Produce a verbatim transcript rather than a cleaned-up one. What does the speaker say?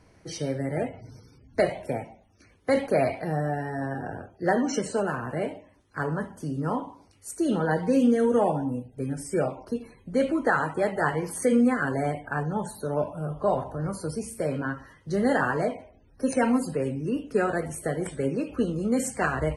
ricevere. Perché? Perché eh, la luce solare al mattino stimola dei neuroni dei nostri occhi deputati a dare il segnale al nostro eh, corpo, al nostro sistema generale che siamo svegli, che è ora di stare svegli, e quindi innescare